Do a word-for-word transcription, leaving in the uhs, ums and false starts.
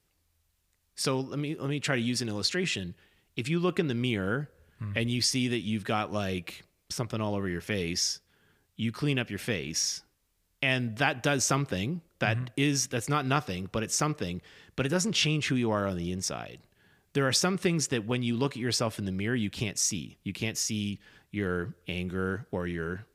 So let me let me try to use an illustration. If you look in the mirror mm. and you see that you've got like something all over your face, you clean up your face, and that does something. That mm-hmm. is that's not nothing, but it's something. But it doesn't change who you are on the inside. There are some things that when you look at yourself in the mirror, you can't see. You can't see your anger or your